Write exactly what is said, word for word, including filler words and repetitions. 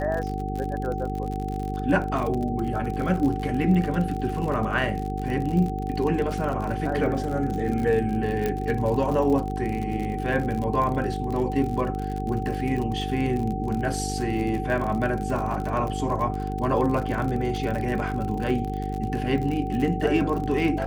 الناس والدنيا تبقى زي الفل. لا ويعني كمان وتكلمني كمان في التليفون وانا معاه فاهمني، بتقول لي مثلا على فكره أيوة. مثلا ال- ال- الموضوع دوت إيه، فاهم الموضوع عمال اسمه دوت يكبر وانت فين ومش فين، والناس إيه، فاهم عماله تزعق تعالى بسرعه، وانا اقول لك يا عم ماشي انا جايب احمد وجاي، انت فاهمني اللي انت ايه أيوة برضو ايه